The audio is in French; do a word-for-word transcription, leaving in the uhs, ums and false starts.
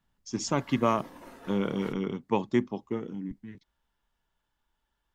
C'est ça qui va euh, porter pour que le P S G